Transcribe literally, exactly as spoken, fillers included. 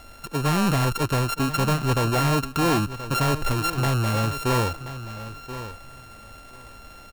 Round out against each other with a wild glee as I paced my narrow floor.